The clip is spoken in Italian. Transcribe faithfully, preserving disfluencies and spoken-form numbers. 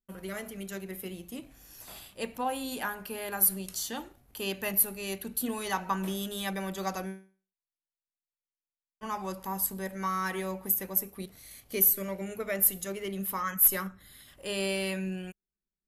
praticamente i miei giochi preferiti. E poi anche la Switch, che penso che tutti noi da bambini abbiamo giocato almeno una volta a Super Mario, queste cose qui, che sono comunque penso i giochi dell'infanzia. E,